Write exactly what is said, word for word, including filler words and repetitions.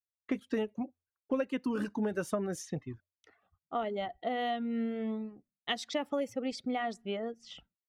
O que é que tu tens, qual é que é a tua recomendação nesse sentido? Olha, hum, acho que já falei sobre isto milhares de vezes,